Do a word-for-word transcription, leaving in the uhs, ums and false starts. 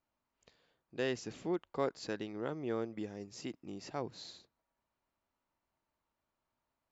There IS A Food Court Selling Ramyeon behind Sydney's House